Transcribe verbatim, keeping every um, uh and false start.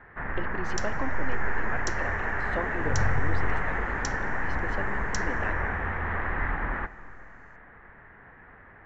El principal componente del mar de Kraken son hidrocarburos en estado líquido, especialmente metano.